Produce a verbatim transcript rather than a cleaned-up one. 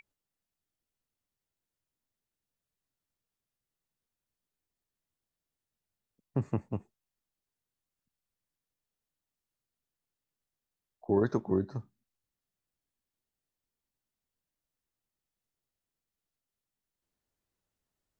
Curto, curto.